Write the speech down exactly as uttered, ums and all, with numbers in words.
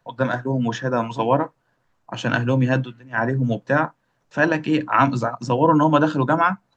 قدام اهلهم وشهاده مزوره عشان اهلهم يهدوا الدنيا عليهم وبتاع. فقال لك ايه، عم ز- زوروا ان هم دخلوا جامعه